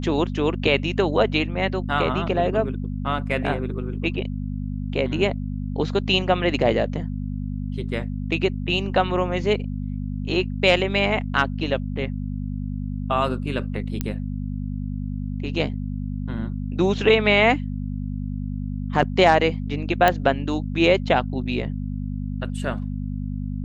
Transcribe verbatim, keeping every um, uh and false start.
चोर चोर कैदी तो हुआ, जेल में है तो हाँ कैदी हाँ बिल्कुल कहलाएगा। बिल्कुल, हाँ कैदी हाँ, है, बिल्कुल बिल्कुल। ठीक है, कैदी है। हम्म। उसको तीन कमरे दिखाए जाते हैं। ठीक है। ठीक है, तीन कमरों में से एक पहले में है आग की लपटें। आग की लपटें, ठीक है। ठीक है, हम्म। दूसरे में है हत्यारे जिनके पास बंदूक भी है चाकू भी है। अच्छा।